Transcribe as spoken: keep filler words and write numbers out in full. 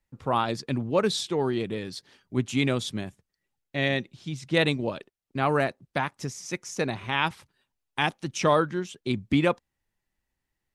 prize, and what a story it is with Geno Smith. And he's getting what? Now we're at back to six and a half at the Chargers, a beat up